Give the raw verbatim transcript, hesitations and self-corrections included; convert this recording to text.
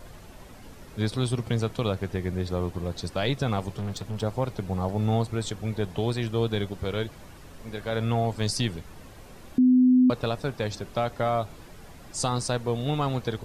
Destul de surprinzător dacă te gândești la lucrul acesta. Aici a avut un meci atunci foarte bun. A avut nouăsprezece puncte, douăzeci și două de recuperări, dintre care nouă ofensive. Poate la fel te aștepta ca Suns să aibă mult mai multe recuperări